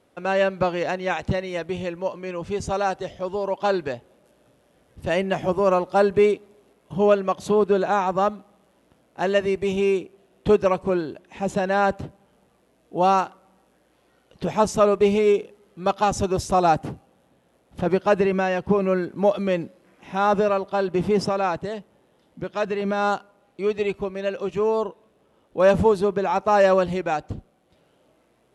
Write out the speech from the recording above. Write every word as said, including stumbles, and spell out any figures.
ما ينبغي أن يعتني به المؤمن في صلاته حضور قلبه، فإن حضور القلب هو المقصود الأعظم الذي به تدرك الحسنات وتحصل به مقاصد الصلاة. فبقدر ما يكون المؤمن حاضر القلب في صلاته بقدر ما يدرك من الأجور ويفوز بالعطايا والهبات.